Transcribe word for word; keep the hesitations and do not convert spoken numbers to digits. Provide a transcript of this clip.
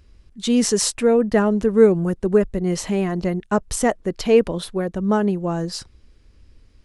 Jesus strode down the room with the whip in his hand and upset the tables where the money was.